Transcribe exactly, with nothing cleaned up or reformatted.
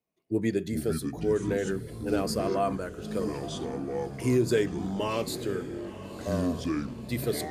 will be the defensive coordinator and outside linebackers coach. He is a monster uh, defensive